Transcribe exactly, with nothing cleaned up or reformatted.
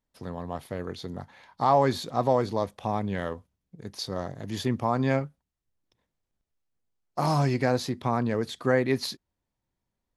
Definitely one of my favorites. And I always, I've always loved Ponyo. It's, uh, have you seen Ponyo? Oh, you got to see Ponyo. It's great. It's